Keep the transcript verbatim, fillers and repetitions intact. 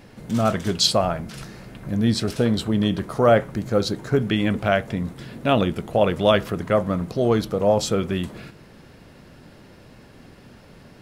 not a good sign. And these are things we need to correct because it could be impacting not only the quality of life for the government employees, but also the